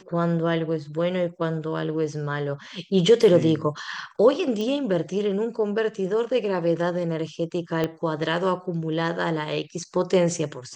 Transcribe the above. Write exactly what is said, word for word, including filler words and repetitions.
cuando algo es bueno y cuando algo es malo. Y yo te lo Sí, digo, hoy en día invertir en un convertidor de gravedad energética al cuadrado acumulada a la X potencia por